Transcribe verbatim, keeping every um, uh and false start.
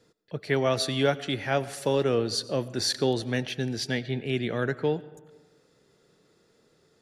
Okay, wow. So you actually have photos of the skulls mentioned in this nineteen eighty article?